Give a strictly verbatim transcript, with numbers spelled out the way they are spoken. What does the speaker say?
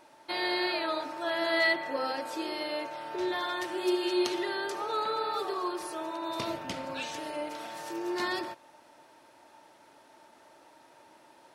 Et entrait Poitiers, la ville grande au sang clocher.